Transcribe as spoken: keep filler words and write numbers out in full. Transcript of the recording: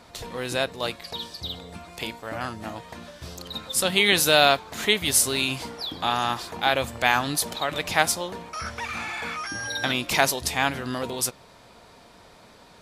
Or is that, like, paper? I don't know. So here's, uh, previously, uh, Out of Bounds part of the castle. I mean, Castle Town, if you remember, there was a